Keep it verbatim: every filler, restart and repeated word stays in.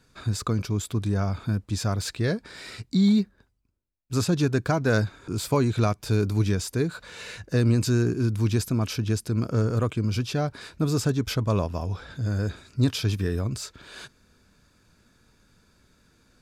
skończył studia pisarskie i w zasadzie dekadę swoich lat dwudziestych, między dwudziestym a trzydziestym rokiem życia, no w zasadzie przebalował, nie trzeźwiejąc.